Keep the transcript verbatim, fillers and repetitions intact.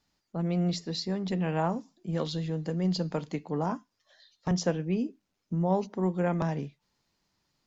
L'administració en general i els ajuntaments en particular fan servir molt programari.